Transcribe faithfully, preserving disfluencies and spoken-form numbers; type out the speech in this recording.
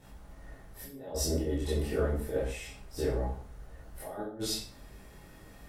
Females engaged in curing fish, zero. Farmers